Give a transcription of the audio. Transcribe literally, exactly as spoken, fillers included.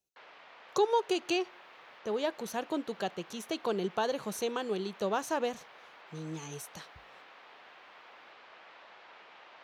¿Cómo que qué? Te voy a acusar con tu catequista y con el padre José Manuelito, vas a ver, niña esta.